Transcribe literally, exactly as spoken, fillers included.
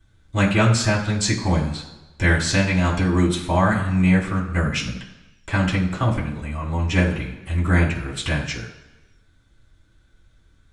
Like young sapling sequoias, they are sending out their roots far and near for nourishment, counting confidently on longevity and grandeur of stature.